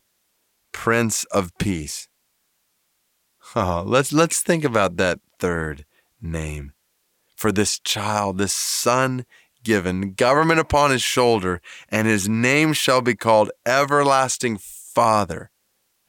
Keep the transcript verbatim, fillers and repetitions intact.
Prince of Peace. Oh, let's let's think about that third name. For this child, this son given, government upon his shoulder, and his name shall be called Everlasting Father,